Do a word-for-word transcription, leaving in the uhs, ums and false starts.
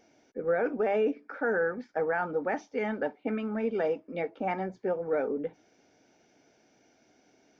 The roadway curves around the west end of Hemingway Lake near Cannonsville Road.